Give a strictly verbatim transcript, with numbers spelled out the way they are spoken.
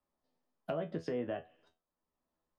I like to say that